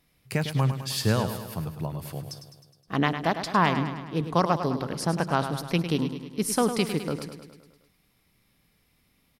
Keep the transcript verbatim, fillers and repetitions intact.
Kerstman zelf van de plannen vond. And at that time, in Korvatunturi, Santa Claus was thinking, it's so difficult.